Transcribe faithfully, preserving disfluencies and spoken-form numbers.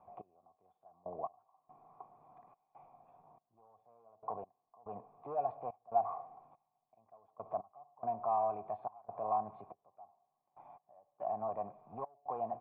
piionut jossain muualla. Joo, se ei ole kovin, kovin työläs tehtävä. Enkä usko, että tämä kakkonenkaan oli. Tässä harjoitellaan nyt sitten tota, noiden joukkojen